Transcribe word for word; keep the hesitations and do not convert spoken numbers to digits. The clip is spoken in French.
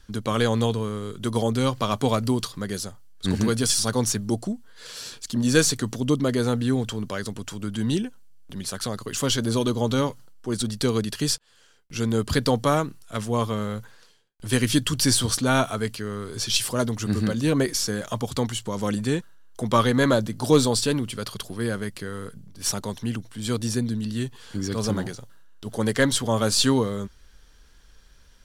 de parler en ordre de grandeur par rapport à d'autres magasins. Parce qu'on mmh. pourrait dire six cent cinquante, c'est beaucoup. Ce qu'il me disait, c'est que pour d'autres magasins bio, on tourne par exemple autour de deux mille, deux mille cinq cents. Une fois, je fais des ordres de grandeur pour les auditeurs et auditrices. Je ne prétends pas avoir euh, vérifié toutes ces sources-là avec euh, ces chiffres-là, donc je ne mmh. peux pas le dire, mais c'est important plus pour avoir l'idée. Comparé même à des grosses anciennes où tu vas te retrouver avec euh, des cinquante mille ou plusieurs dizaines de milliers Exactement. Dans un magasin. Donc on est quand même sur un ratio... Euh,